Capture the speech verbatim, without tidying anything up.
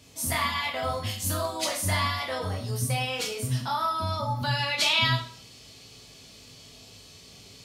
Suicidal, suicidal, when you say it's over.